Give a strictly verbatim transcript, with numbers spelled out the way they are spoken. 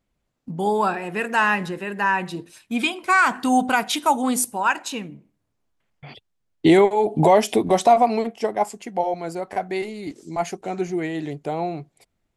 Boa, é verdade, é verdade. E vem cá, tu pratica algum esporte? Eu gosto, gostava muito de jogar futebol, mas eu acabei machucando o joelho, então